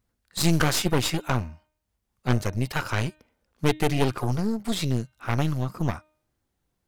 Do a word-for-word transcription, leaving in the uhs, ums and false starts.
जिंगासिबायसो आं आनजादनि थाखाय मेटेरियेलखौनो बुजिनो हानाय नङा खोमा।